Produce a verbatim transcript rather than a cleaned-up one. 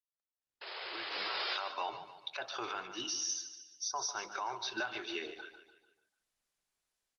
Brabant, quatre-vingt-dix, cent cinquante La Rivière.